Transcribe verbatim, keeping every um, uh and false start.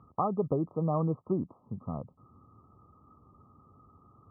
Our debates are now in the streets, he cried.